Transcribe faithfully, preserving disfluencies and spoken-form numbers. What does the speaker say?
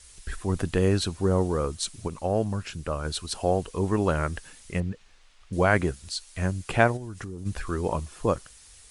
before the days of railroads, when all merchandise was hauled overland in wagons and cattle were driven through on foot.